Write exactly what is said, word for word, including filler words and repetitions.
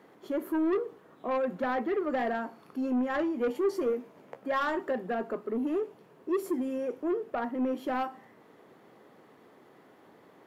chiffon और georgette वगैरह कीमियाई रेशों से तैयार करदा कपड़े हैं, इसलिए उन पर हमेशा